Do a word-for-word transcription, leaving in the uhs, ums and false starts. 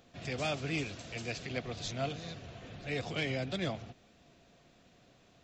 que va a abrir el desfile procesional. Eh, eh, Antonio.